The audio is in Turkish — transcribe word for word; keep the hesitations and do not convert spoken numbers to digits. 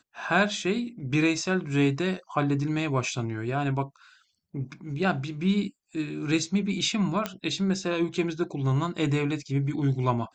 her şey bireysel düzeyde halledilmeye başlanıyor. Yani bak, ya bir, bir e, resmi bir işim var. E şimdi mesela ülkemizde kullanılan e-devlet gibi bir uygulama.